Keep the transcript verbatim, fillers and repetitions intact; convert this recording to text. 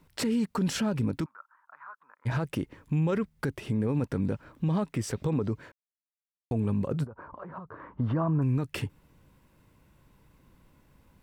ꯆꯍꯤ ꯀꯨꯟꯊ꯭ꯔꯥꯒꯤ ꯃꯇꯨꯡꯗ ꯑꯩꯍꯥꯛꯅ ꯑꯩꯍꯥꯛꯀꯤ ꯃꯔꯨꯞꯀ ꯊꯦꯡꯅꯕ ꯃꯇꯝꯗ ꯃꯍꯥꯛꯀꯤ ꯁꯛꯐꯝ ꯑꯗꯨ ꯍꯣꯡꯂꯝꯕ ꯑꯗꯨꯗ ꯑꯩꯍꯥꯛ ꯌꯥꯝꯅ ꯉꯛꯈꯤ ꯫